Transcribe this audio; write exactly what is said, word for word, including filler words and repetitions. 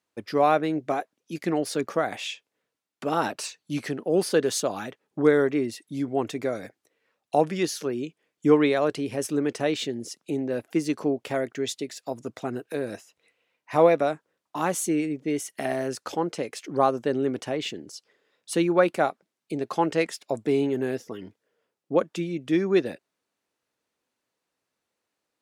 driving, but you can also crash. But you can also decide where it is you want to go. Obviously, your reality has limitations in the physical characteristics of the planet Earth. However, I see this as context rather than limitations. So you wake up in the context of being an Earthling. What do you do with it?